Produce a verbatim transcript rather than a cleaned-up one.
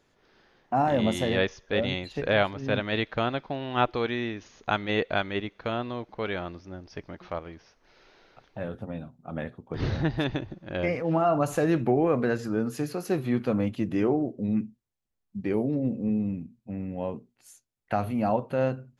Ah, é uma série E a americana experiência. cheia É uma série de. americana com atores ame- americano-coreanos, né? Não sei como é que fala isso. É, eu também não. Américo-coreano. É. Tem uma, uma série boa brasileira, não sei se você viu também, que deu um. Deu um. um, um tava em alta